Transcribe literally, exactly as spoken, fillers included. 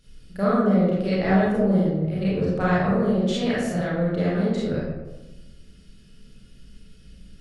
Gone then to get out of the wind, and it was by only a chance that I rode down into it.